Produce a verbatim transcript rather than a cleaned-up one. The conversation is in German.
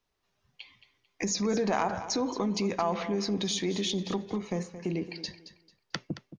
Es wurde der Abzug und die Auflösung der schwedischen Truppen festgelegt.